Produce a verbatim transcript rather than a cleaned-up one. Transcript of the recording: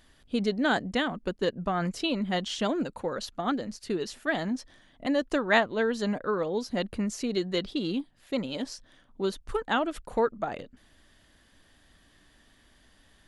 He did not doubt but that Bonteen had shown the correspondence to his friends, and that the Rattlers and Earls had conceded that he, Phineas, was put out of court by it.